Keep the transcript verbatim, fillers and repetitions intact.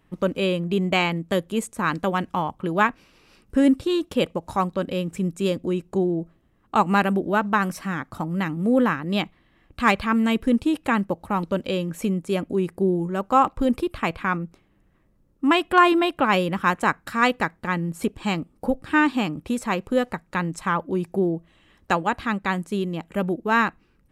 ตนเองดินแดนเตอร์กิสถานตะวันออกหรือว่าพื้นที่เขตปกครองตนเองซินเจียงอุยกูร์ออกมาระบุว่าบางฉากของหนังมู่หลานเนี่ยถ่ายทำในพื้นที่การปกครองตนเองซินเจียงอุยกูร์แล้วก็พื้นที่ถ่ายทำไม่ใกล้ไม่ไกลนะคะจากค่ายกักกันสิบแห่งคุกห้าแห่งที่ใช้เพื่อกักกันชาวอุยกูร์แต่ว่าทางการจีนเนี่ยระบุว่า